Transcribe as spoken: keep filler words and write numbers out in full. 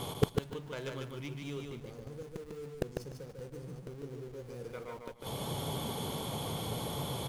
उसने खुद पहले मजबूरी की होती है, पोजीशन से आता है कि उसको भी लोगों को गैर कर रहा होता है।